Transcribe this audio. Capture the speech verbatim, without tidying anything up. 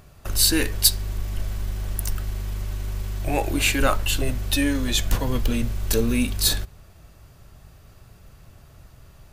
that's it. What we should actually do is probably delete